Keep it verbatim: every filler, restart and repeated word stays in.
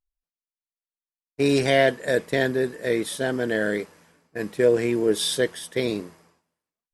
He had attended a seminary until he was sixteen.